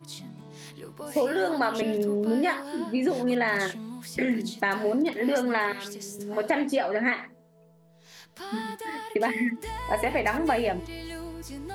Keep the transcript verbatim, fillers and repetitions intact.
Số lương mà mình muốn nhận, ví dụ như là bà muốn nhận lương là một trăm triệu chẳng hạn, thì bà, bà sẽ phải đóng bảo hiểm